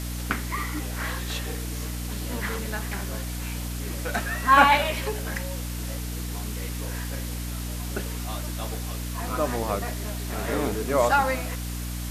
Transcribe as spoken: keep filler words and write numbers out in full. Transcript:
Hi. Oh, it's a double hug. Double hug. You're awesome. Sorry.